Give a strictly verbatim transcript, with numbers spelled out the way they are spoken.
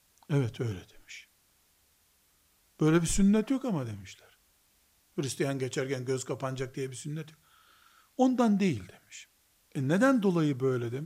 Evet öyle demiş. Böyle bir sünnet yok ama demişler. Hristiyan geçerken göz kapanacak diye bir sünnet yok. Ondan değil demiş. E neden dolayı böyle demiş?